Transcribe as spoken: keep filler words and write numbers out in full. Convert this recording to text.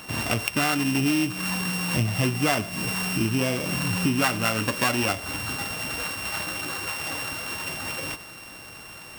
الثاني اللي هي هياج، اللي هي هياج على البطاريات.